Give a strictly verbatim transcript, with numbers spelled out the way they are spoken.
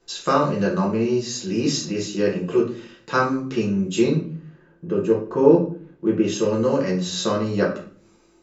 found in the nominees' list this year include Thum Ping Tjin, Djoko Wibisono and Sonny Yap.